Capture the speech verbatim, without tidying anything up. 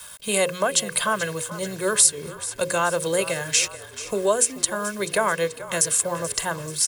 He had much in common with Ningirsu, a god of Lagash, who was in turn regarded as a form of Tammuz.